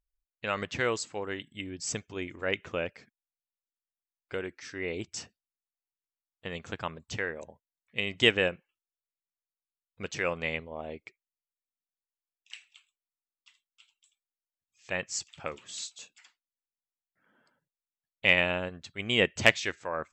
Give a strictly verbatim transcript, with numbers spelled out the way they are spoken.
in our materials folder, you would simply right click, go to create, and then click on material. And you give it a material name like fence post. And we need a texture for our